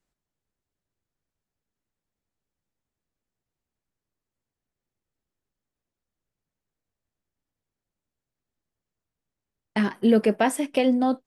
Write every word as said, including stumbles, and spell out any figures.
Ah, lo que pasa es que él no